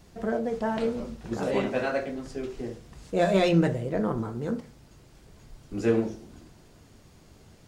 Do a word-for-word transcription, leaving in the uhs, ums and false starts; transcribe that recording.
Para deitarem. Mas é empanada que não sei o que é. É, é em madeira, normalmente. Mas é um...